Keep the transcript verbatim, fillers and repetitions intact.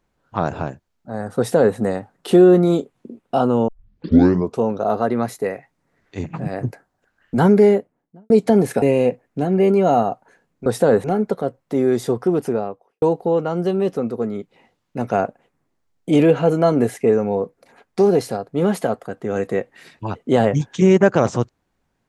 はいはい。えーそしたらですね、急に、あの、声のトーンが上がりまして、え、えーと南米、南米行ったんですか？で、南米には、そしたらですね、なんとかっていう植物が標高何千メートルのところになんかいるはずなんですけれども、どうでした見ましたとかって言われて、まあ、いや、理系だからそっち